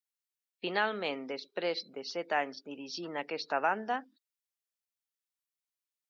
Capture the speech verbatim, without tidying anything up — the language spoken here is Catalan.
Finalment, després de set anys dirigint aquesta banda,